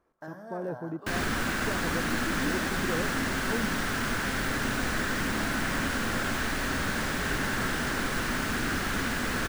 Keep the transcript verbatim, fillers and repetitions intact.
ಚಪ್ಪಾಳೆ ಹೊಡಿತಾ